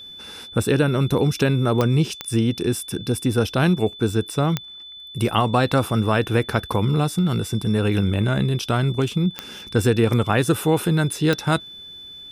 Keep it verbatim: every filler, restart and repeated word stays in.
Was er dann unter Umständen aber nicht sieht, ist, dass dieser Steinbruchbesitzer die Arbeiter von weit weg hat kommen lassen, und es sind in der Regel Männer in den Steinbrüchen, dass er deren Reise vorfinanziert hat,